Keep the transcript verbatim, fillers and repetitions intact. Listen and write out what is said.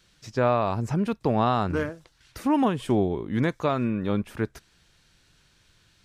진짜 한 삼 주 동안 네. 트루먼 쇼 윤핵관 연출의